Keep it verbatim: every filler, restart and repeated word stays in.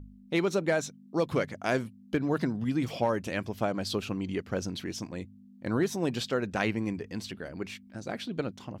Hey, what's up, guys? Real quick, I've been working really hard to amplify my social media presence recently, and recently just started diving into Instagram, which has actually been a ton of